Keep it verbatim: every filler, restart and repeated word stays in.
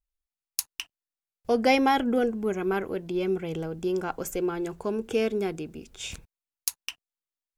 Ogai mar duond bura mar O D M Raila Odinga osemanyo kom ker nyadibich.